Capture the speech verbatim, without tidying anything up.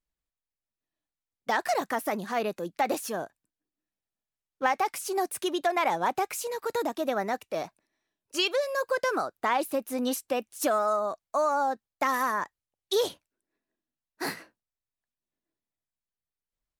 だから傘に入れと言ったでしょう。私の付き人なら私のことだけではなくて、自分のことも大切にしてちょうだい。